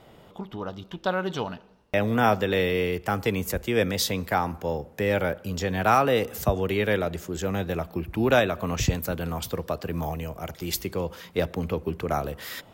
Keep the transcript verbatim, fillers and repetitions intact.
cultura di tutta la regione. È una delle tante iniziative messe in campo per, in generale, favorire la diffusione della cultura e la conoscenza del nostro patrimonio artistico e appunto culturale.